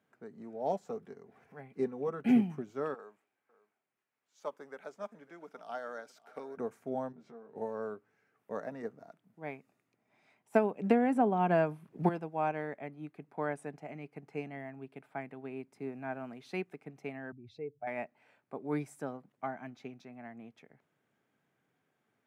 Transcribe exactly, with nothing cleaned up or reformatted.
that you also do right. in order to preserve something that has nothing to do with an I R S code or forms or, or, or any of that. Right. So there is a lot of we're the water and you could pour us into any container and we could find a way to not only shape the container or be shaped by it, but we still are unchanging in our nature.